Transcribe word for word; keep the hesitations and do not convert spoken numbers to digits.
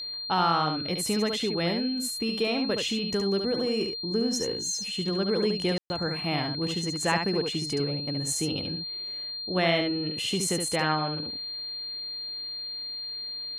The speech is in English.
Um, it seems like she wins the game, but she deliberately loses. She deliberately gives up her hand, which is exactly what she's doing in the scene when she sits down